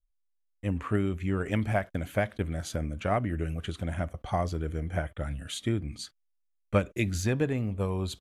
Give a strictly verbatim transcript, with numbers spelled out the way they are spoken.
improve your impact and effectiveness in the job you're doing, which is going to have a positive impact on your students. But exhibiting those